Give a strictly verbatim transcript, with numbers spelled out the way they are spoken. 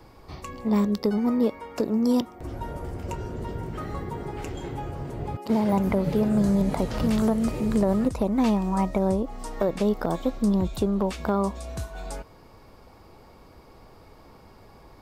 Làm tướng văn điệu tự nhiên. Là lần đầu tiên mình nhìn thấy kinh luân lớn như thế này ở ngoài đời. Ở đây có rất nhiều chim bồ câu.